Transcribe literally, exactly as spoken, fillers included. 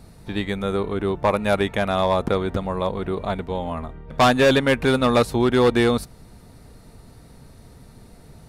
ഇരിക്കുന്നത് ഒരു പറഞ്ഞറിയിക്കാനാവാത്ത വിധമുള്ള ഒരു അനുഭവമാണ്. പാഞ്ചാലിമേട്ടിൽ നിന്നുള്ള സൂര്യോദയവും